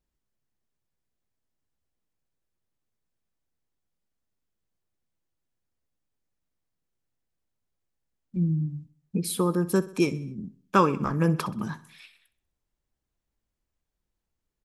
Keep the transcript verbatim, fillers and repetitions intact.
嗯，你说的这点倒也蛮认同的。